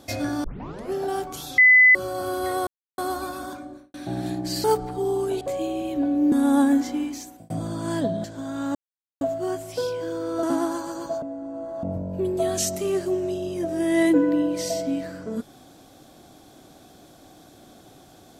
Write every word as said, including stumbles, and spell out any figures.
Σαπούει τη μάζι θάλασσα βαθιά. Μια στιγμή δεν ήσυχα.